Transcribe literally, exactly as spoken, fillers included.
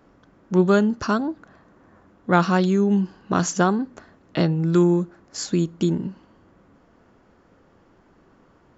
Ruben Pang Rahayu Mahzam and Lu Suitin